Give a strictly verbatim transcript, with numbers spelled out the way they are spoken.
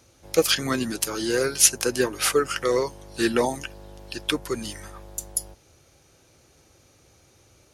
Patrimoine immatériel, c'est-à-dire le folklore, les langues, les toponymes.